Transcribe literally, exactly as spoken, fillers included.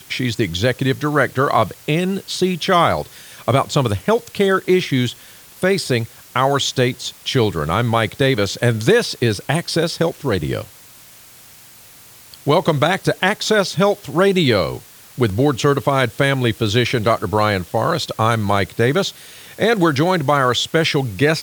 She's the executive director of N C Child, about some of the health care issues facing our state's children. I'm Mike Davis, and this is Access Health Radio. Welcome back to Access Health Radio with board-certified family physician Doctor Brian Forrest. I'm Mike Davis, and we're joined by our special guest